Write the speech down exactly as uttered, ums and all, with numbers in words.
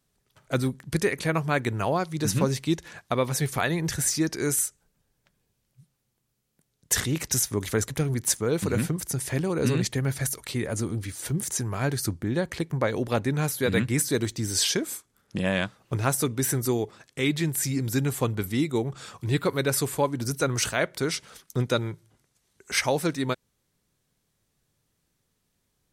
Also bitte erklär noch mal genauer, wie das mhm. vor sich geht. Aber was mich vor allen Dingen interessiert ist, trägt es wirklich? Weil es gibt doch irgendwie zwölf mhm. oder fünfzehn Fälle oder so. Mhm. Und ich stelle mir fest, okay, also irgendwie fünfzehn Mal durch so Bilder klicken. Bei Obra Dinn hast du ja, mhm. da gehst du ja durch dieses Schiff. Ja, ja. Und hast so ein bisschen so Agency im Sinne von Bewegung. Und hier kommt mir das so vor, wie du sitzt an einem Schreibtisch und dann schaufelt jemand